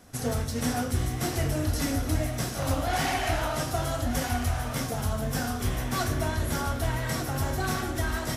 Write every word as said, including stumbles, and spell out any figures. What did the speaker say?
Starting out, but they move too quick. Oh, hey, oh, falling down, falling down. All the buzz, all that, buzz on down.